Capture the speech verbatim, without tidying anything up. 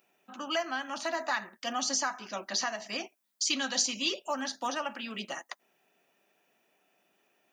El problema no serà tant que no se sàpiga el que s'ha de fer, sinó decidir on es posa la prioritat.